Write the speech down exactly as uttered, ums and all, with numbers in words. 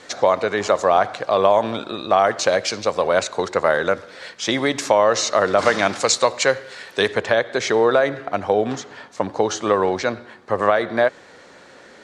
Quantities of rock along large sections of the west coast of Ireland. Seaweed forests are living infrastructure. They protect the shoreline and homes from coastal erosion, provide net